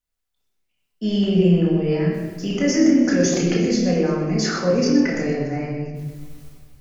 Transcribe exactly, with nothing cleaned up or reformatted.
Η Ειρηνούλα κοίταζε την κλωστή και τις βελόνες χωρίς να καταλαβαίνει.